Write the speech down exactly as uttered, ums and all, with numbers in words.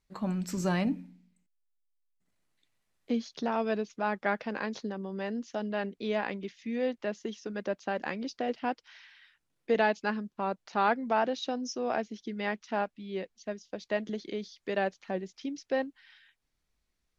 gekommen zu sein? Ich glaube, das war gar kein einzelner Moment, sondern eher ein Gefühl, das sich so mit der Zeit eingestellt hat. Bereits nach ein paar Tagen war das schon so, als ich gemerkt habe, wie selbstverständlich ich bereits Teil des Teams bin.